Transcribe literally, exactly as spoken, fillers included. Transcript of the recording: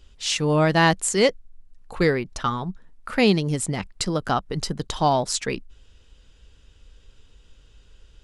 "Sure that's it?" queried Tom, craning his neck to look up into the tall, straight